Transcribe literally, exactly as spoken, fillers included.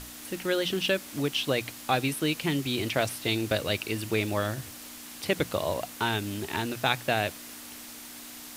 relationship, which like obviously can be interesting, but like is way more typical. Um, and the fact that